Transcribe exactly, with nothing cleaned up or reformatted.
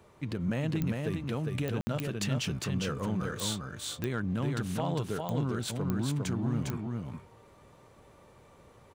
demanding, demanding if they don't if they get don't enough get attention, enough attention from, their, from their owners. They are known they are to follow, known to their, follow owners their owners from room, from room to room. To room.